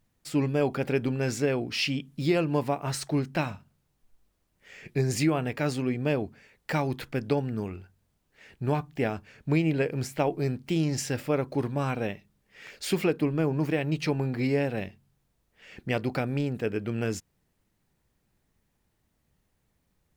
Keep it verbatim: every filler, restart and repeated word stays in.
glasul meu către Dumnezeu și El mă va asculta. În ziua necazului meu caut pe Domnul. Noaptea mâinile îmi stau întinse fără curmare. Sufletul meu nu vrea nicio mângâiere. Mi-aduc aminte de Dumnezeu.